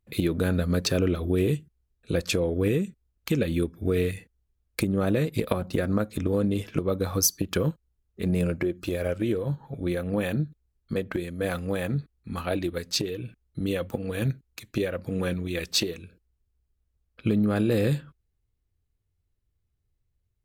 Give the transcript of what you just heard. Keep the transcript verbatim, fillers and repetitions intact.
i Uganda macalo lawer, laco wer ki layub wer. Kinywale i ot yat ma kilwongo ni Lubaga Hospital i nino dwe pyera aryo wi ang'wen me dwe me ang'wen mwaka alip acel mia abung'wen ki pyera abung'wen wi acel. Lunywale